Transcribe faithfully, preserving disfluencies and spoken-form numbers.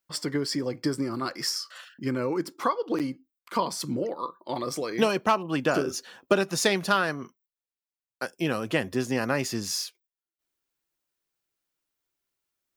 to go see like Disney on Ice. You know, it's probably costs more, honestly. No, it probably does. To... But at the same time, uh, you know, again, Disney on Ice is